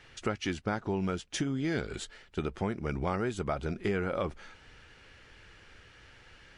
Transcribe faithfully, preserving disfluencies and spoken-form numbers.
stretches back almost two years, to the point when worries about an era of